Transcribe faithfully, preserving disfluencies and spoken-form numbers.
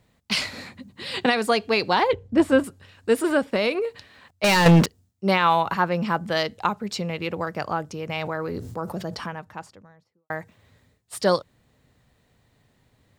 And I was like, wait, what? This is this is a thing? And now, having had the opportunity to work at LogDNA, where we work with a ton of customers who are still